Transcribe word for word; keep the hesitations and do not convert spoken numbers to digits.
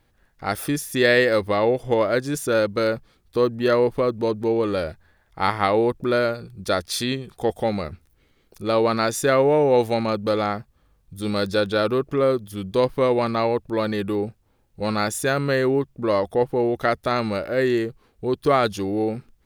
Afi siae eʋawo xɔ edzi se be tɔgbuiawo ƒe gbɔgbɔwo le ahawo kple dzatsi kɔkɔ me. Le wɔna siawo wɔwɔ vɔ megbe la, dumedzadzraɖo kple dudɔ ƒe wɔnawo kplɔnɛ ɖo. Wɔna sia mee wokplɔa kɔƒewo katã me eye wotoa dzo wo.